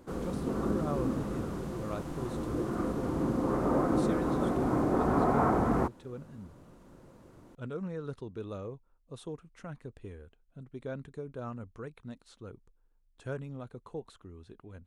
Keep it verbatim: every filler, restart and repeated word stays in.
just under our video where I posted it before, the series of stories came to an end, and only a little below a sort of track appeared and began to go down a breakneck slope, turning like a corkscrew as it went.